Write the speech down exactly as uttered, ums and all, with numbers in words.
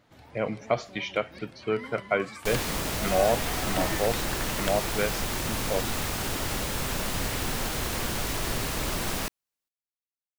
Er umfasst die Stadtbezirke Alt-West, Nord, Nordost, Nordwest und Ost.